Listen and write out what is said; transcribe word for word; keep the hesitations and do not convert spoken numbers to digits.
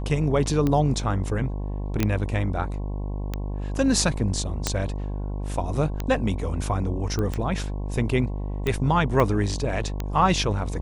king waited a long time for him, but he never came back. Then the second son said, "Father, let me go and find the water of life," thinking, "If my brother is dead, I shall have the